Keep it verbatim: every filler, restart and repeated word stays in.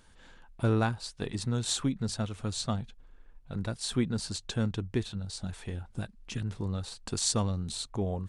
Alas, there is no sweetness out of her sight, and that sweetness has turned to bitterness, I fear, that gentleness to sullen scorn.